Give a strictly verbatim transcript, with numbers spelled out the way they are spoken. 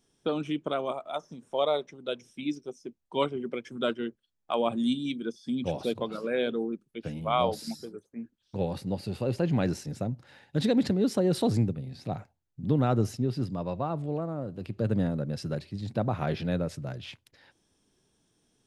Então, de ir para assim, fora a atividade física, você gosta de ir para atividade ao ar livre, assim, tipo, sair com a galera, ou ir pro festival, alguma coisa assim? Gosto, nossa, eu, eu saio demais assim, sabe? Antigamente também eu saía sozinho também, sei lá. Do nada assim eu cismava, vá, vou lá na- daqui perto da minha, da minha cidade, que a gente tem a barragem, né, da cidade.